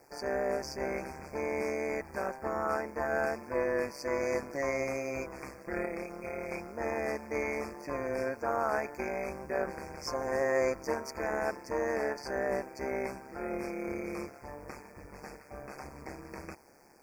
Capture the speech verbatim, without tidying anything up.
Searching it, not find and losing thee, bringing men into thy kingdom, Satan's captives setting free.